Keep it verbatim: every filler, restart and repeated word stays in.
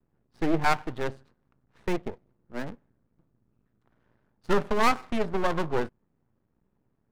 So you have to just fake it, right? So philosophy is the love of wisdom.